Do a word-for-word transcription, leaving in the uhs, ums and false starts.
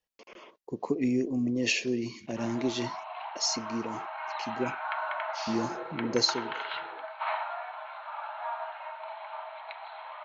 kuko iyo umunyeshuri arangije asigira ikigo iyo mudasobwa